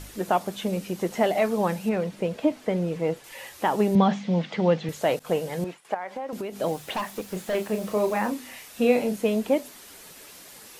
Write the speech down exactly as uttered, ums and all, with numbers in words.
this opportunity to tell everyone here in Saint Kitts and Nevis that we must move towards recycling. And we've started with our plastic recycling program here in Saint Kitts.